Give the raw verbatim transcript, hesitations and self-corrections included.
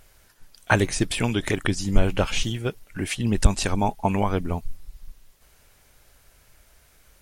À l'exception de quelques images d'archives, le film est entièrement en noir et blanc.